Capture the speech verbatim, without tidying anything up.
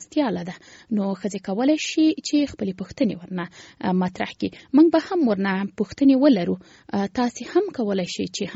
استیاله ده نو ښځې کولی شي چې خپلې پوښتنې ورنه مطرح کړي. موږ به هم ورنه پوښتنې ولرو. تاسې هم کولی شئ چې